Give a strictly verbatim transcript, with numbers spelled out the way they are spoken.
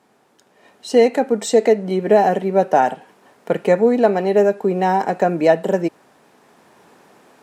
Sé que potser aquest llibre arriba tard, perquè avui la manera de cuinar ha canviat radicalment.